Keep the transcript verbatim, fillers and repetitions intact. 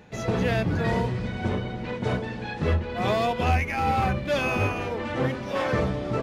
Gentle. Oh my god, no!